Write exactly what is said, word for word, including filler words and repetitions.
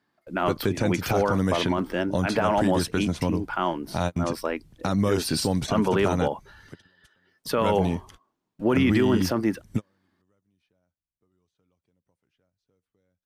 now but it's week four, about a month in. I'm down almost eighteen model. pounds. And, and I was like, at most it's one percent unbelievable. So revenue. What do you and do when something's